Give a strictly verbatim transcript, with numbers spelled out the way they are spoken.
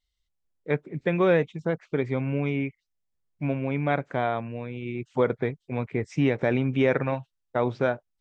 Es que tengo de hecho esa expresión muy, como muy marcada, muy fuerte, como que sí, acá el invierno causa